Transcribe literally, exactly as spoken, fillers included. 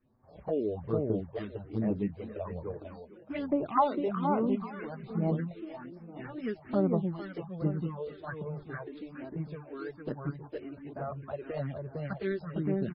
whole versus an individual element. Yeah, they are. They are. They do understand. Really is part of a holistic digital marketing strategy. These are words that people think about quite a bit. But there's a reason.